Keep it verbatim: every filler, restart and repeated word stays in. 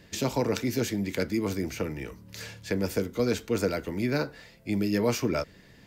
Mis ojos rojizos indicativos de insomnio. Se me acercó después de la comida y me llevó a su lado.